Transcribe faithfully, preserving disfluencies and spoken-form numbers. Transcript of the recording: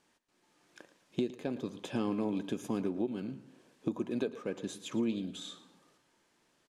He had come to the town only to find a woman who could interpret his dreams.